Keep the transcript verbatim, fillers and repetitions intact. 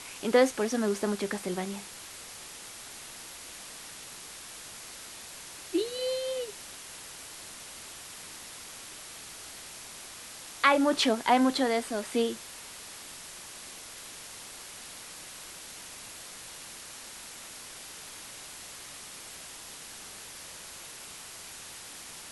Entonces por eso me gusta mucho Castlevania. ¡Sí! Hay mucho, hay mucho de eso, sí.